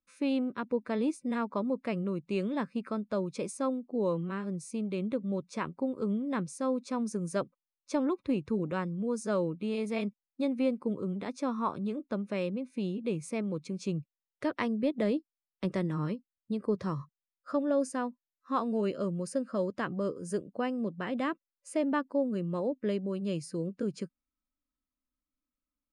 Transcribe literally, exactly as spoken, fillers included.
Phim Apocalypse Now có một cảnh nổi tiếng là khi con tàu chạy sông của Mahensin đến được một trạm cung ứng nằm sâu trong rừng rậm. Trong lúc thủy thủ đoàn mua dầu diesel, nhân viên cung ứng đã cho họ những tấm vé miễn phí để xem một chương trình. Các anh biết đấy, anh ta nói, nhưng cô thỏ. Không lâu sau, họ ngồi ở một sân khấu tạm bợ dựng quanh một bãi đáp, xem ba cô người mẫu Playboy nhảy xuống từ trực